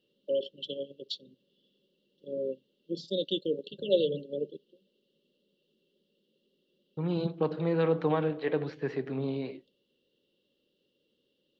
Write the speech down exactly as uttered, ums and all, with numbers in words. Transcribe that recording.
পড়াশোনা সেভাবে হচ্ছে না। তো বুঝছি না কি করবো, কি করা যায় বন্ধু বলো তো একটু। তুমি প্রথমে ধরো, তোমার যেটা বুঝতেছি তুমি